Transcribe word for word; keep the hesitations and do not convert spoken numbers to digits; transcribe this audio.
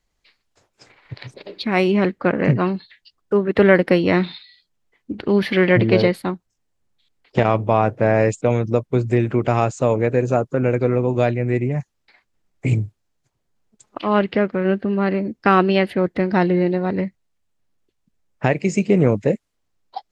क्या ही हेल्प कर देगा। तू भी तो लड़का ही है, दूसरे लड़के ले, जैसा। क्या बात है, इसका मतलब कुछ दिल टूटा हादसा हो गया तेरे साथ, तो लड़के लड़कों को गालियां दे रही है। और क्या करूं, तुम्हारे काम ही ऐसे होते हैं गाली देने वाले। हर किसी के नहीं होते।